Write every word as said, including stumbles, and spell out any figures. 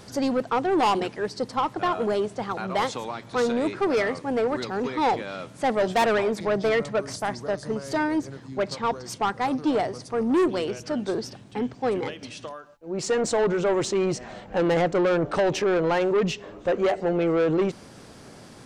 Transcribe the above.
City with other lawmakers to talk about uh, ways to help I'd vets like to find say, new careers uh, when they return quick, home. Uh, Several veterans were there to express their concerns, which helped spark ideas for new ways to boost employment. We send soldiers overseas and they have to learn culture and language, but yet when we release